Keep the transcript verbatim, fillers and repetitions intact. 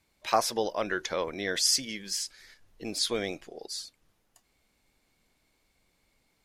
possible undertow near sieves in swimming pools.